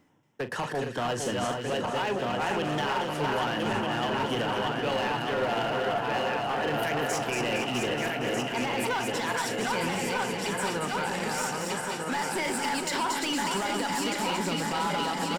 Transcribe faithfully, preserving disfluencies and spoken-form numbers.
a couple dozen, but I, I would not for one, you know, go after uh, an infected cicada. And it's not just chickens, it's a little gross. Matt says if you toss these grown-up cicadas on the body,